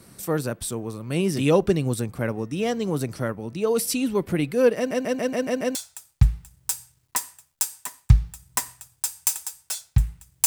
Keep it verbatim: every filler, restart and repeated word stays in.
First episode was amazing. The opening was incredible. The ending was incredible. The O S Ts were pretty good. And and and and and and. and